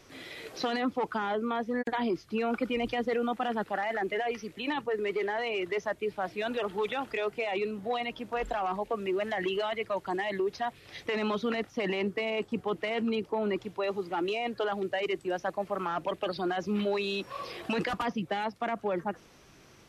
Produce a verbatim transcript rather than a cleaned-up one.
son enfocadas más en la gestión que tiene que hacer uno para sacar adelante la disciplina, pues me llena de, de satisfacción, de orgullo. Creo que hay un buen equipo de trabajo conmigo en la Liga Vallecaucana de Lucha. Tenemos un excelente equipo técnico, un equipo de juzgamiento. La junta directiva está conformada por personas muy, muy capacitadas para poder sacar